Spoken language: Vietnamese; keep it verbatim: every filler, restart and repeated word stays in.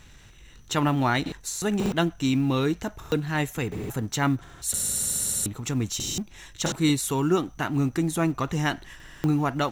Trong năm ngoái, doanh nghiệp đăng ký mới thấp hơn hai phẩy bảy phần trăm hai nghìn không trăm mười chín, trong khi số lượng tạm ngừng kinh doanh có thời hạn, ngừng hoạt động